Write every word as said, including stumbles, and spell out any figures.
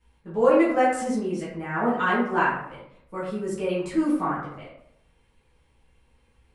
The boy neglects his music now, and I'm glad of it, for he was getting too fond of it.